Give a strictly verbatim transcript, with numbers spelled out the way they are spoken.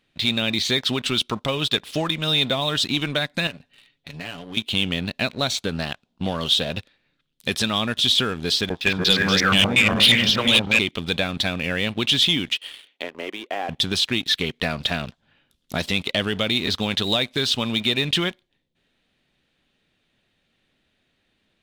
nineteen ninety-six, which was proposed at forty million dollars even back then. And now we came in at less than that, Morrow said. It's an honor to serve the citizens of Mercer County and change the landscape of the downtown area, which is huge, and maybe add to the streetscape downtown. I think everybody is going to like this when we get into it,